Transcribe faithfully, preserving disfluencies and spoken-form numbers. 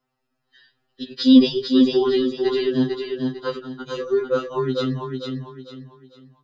Bikini was born in Montana of Yoruba origin.